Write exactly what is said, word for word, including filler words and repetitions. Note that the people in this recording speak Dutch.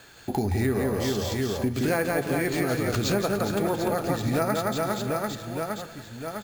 Local Heroes. Dit bedrijf opereert vanuit een gezellig kantoor praktisch naast, naast, naast, naast, naast.